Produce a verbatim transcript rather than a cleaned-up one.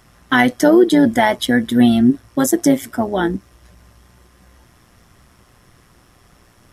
I told you that your dream was a difficult one.